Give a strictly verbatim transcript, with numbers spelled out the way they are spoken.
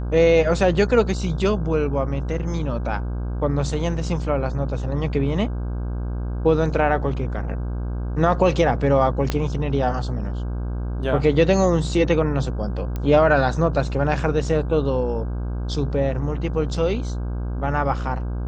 Eh, o sea, yo creo que si yo vuelvo a meter mi nota cuando se hayan desinflado las notas el año que viene, puedo entrar a cualquier carrera. No a cualquiera, pero a cualquier ingeniería más o menos. Ya. Porque yo tengo un siete con no sé cuánto. Y ahora las notas que van a dejar de ser todo super multiple choice van a bajar.